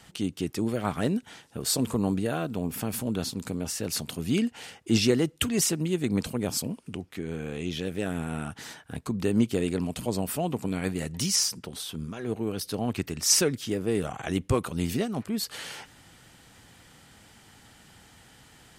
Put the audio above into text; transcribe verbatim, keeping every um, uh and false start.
qui, qui était ouvert à Rennes, au centre Columbia, dans le fin fond d'un centre commercial centre-ville. Et j'y allais tous les samedis avec mes trois garçons. Donc, euh, et j'avais un, un couple d'amis qui avait également trois enfants. Donc on arrivait à dix dans ce malheureux restaurant qui était le seul qu'il y avait à l'époque en Ille-et-Vilaine en plus.